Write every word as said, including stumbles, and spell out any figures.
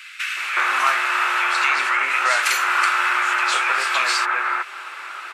Use these brackets. So for this one, it's